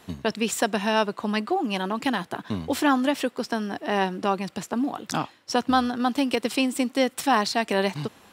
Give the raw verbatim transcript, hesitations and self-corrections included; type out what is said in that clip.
Mm. För att vissa behöver komma igång innan de kan äta. Mm. Och för andra är frukosten eh, dagens bästa mål. Ja. Så att man, man tänker att det finns inte tvärsäkra rätt och